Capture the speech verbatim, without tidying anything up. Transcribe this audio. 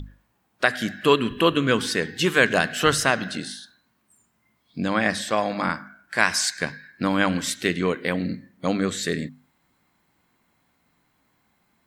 Está aqui todo, todo o meu ser, de verdade, o senhor sabe disso. Não é só uma casca, não é um exterior, é, um, é o meu ser.